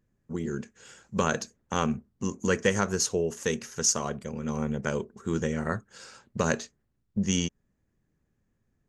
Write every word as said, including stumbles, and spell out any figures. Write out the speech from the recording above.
weird. But um, like they have this whole fake facade going on about who they are, but the